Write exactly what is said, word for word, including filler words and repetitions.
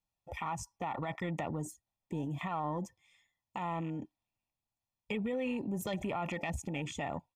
past that record that was being held. Um, it really was like the Audric Estime show.